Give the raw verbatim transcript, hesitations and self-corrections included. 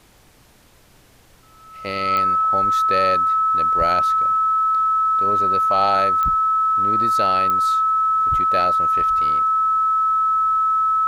and Homestead, Nebraska. Those are the five new designs for two thousand fifteen.